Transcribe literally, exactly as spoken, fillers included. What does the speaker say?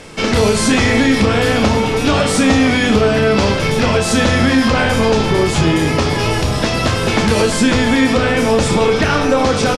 Così vivremo, noi si vivremo, noi si vivremo così. Noi si vivremo sporcandoci